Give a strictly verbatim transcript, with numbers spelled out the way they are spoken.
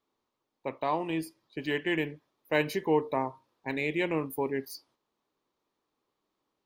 The town is situated in Francicotta, an area known for its